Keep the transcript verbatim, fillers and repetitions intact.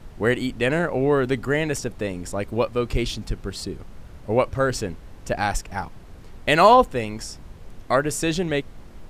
where to eat dinner, or the grandest of things, like what vocation to pursue or what person to ask out. In all things, our decision making